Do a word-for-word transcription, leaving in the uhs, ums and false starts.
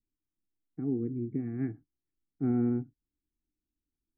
然后我问你一个啊，呃，